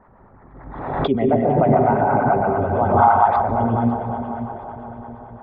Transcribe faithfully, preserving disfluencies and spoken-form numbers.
Qui m'ha d'acompanyar a la